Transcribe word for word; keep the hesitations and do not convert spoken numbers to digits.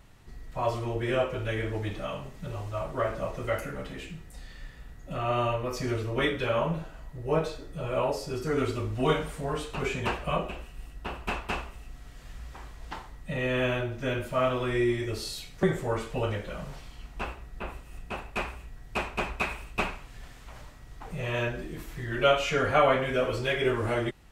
Positive will be up and negative will be down, and I'll not write out the vector notation. Uh, let's see, there's the weight down. What uh, else is there? There's the buoyant force pushing it up. And then finally, the spring force pulling it down. And if you're not sure how I knew that was negative or how you